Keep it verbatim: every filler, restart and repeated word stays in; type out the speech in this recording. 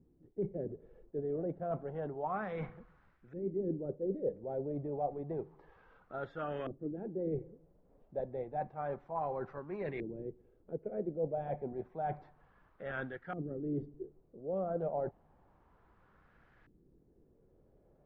did, do they really comprehend why they did what they did, why we do what we do. Uh, so uh, from that day, that day, that time forward, for me anyway, I've tried to go back and reflect and uh, cover at least one or